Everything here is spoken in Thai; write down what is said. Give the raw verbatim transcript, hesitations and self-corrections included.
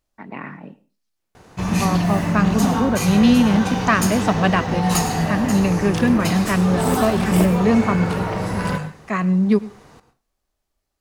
ได้พอพอฟังคุณหมอพูดแบบนี้นี่เนี่ยคิดตามได้สองระดับเลยนะทั้งอันหนึ่งคือเคลื่อนไหวทางการเมืองแล้วก็อีกอันหนึ่งเรื่องความการอยู่